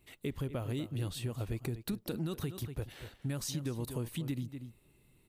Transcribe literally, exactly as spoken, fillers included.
et préparé bien sûr avec toute notre équipe. Merci de votre fidélité.